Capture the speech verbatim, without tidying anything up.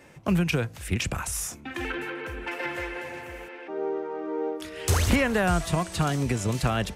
und wünsche viel Spaß. Hier in der Talktime Gesundheit